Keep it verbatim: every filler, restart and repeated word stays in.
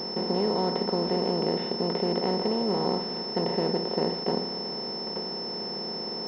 New articles in English include Anthony Maass and Herbert Thurston.